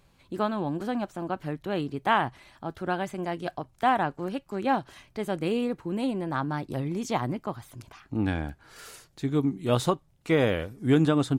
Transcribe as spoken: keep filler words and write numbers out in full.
이거는 원구성 협상과 별도의 일이다. 어, 돌아갈 생각이 없다라고 했고요. 그래서 내일 본회의는 아마 열리지 않을 것 같습니다. 네, 지금 여섯 개 위원장을 선출